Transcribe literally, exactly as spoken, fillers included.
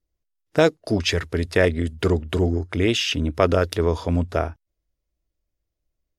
Так кучер притягивает друг к другу клещи неподатливого хомута.